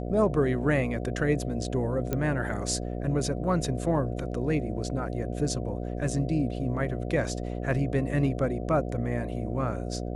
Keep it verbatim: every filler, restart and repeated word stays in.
Melbury rang at the tradesman's door of the manor house, and was at once informed that the lady was not yet visible, as indeed he might have guessed had he been anybody but the man he was.